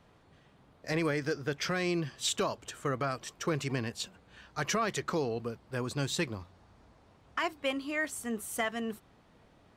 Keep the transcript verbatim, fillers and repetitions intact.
Anyway, the, the train stopped for about twenty minutes. I tried to call, but there was no signal. I've been here since seven...